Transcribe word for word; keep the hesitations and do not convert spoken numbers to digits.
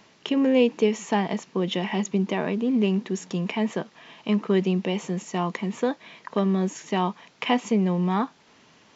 cumulative sun exposure has been directly linked to skin cancer, including basal cell cancer, squamous cell carcinoma,